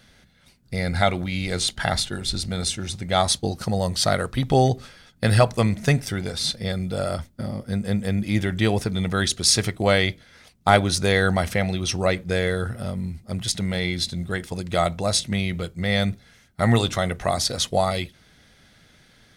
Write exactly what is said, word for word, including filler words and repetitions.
And how do we as pastors, as ministers of the gospel, come alongside our people and help them think through this and, uh, uh, and, and, and either deal with it in a very specific way. I was there. My family was right there. Um, I'm just amazed and grateful that God blessed me. But, man, I'm really trying to process why